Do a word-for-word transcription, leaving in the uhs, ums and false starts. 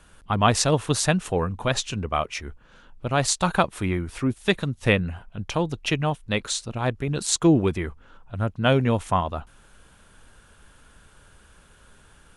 I myself was sent for and questioned about you, but I stuck up for you through thick and thin, and told the tchinovniks that I had been at school with you, and had known your father.